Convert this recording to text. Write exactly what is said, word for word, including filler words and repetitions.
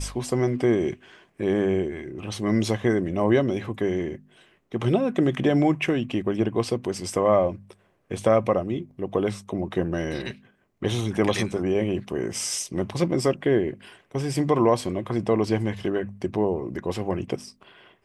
Justamente eh, recibí un mensaje de mi novia, me dijo que, que pues nada, que me quería mucho y que cualquier cosa pues estaba, estaba para mí, lo cual es como que me, me hizo Ah, sentir qué bastante lindo. bien y pues me puse a pensar que casi siempre lo hace, ¿no? Casi todos los días me escribe tipo de cosas bonitas.